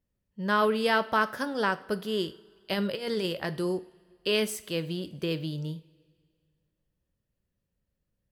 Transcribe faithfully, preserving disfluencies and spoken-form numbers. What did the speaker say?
ꯅꯥꯎꯔꯤꯌꯥ ꯄꯥꯈꯪ ꯂꯥꯛꯄꯒꯤ M L A ꯑꯗꯨ ꯑꯦꯁ ꯀꯦꯕꯤ ꯗꯦꯕꯤꯅꯤ꯫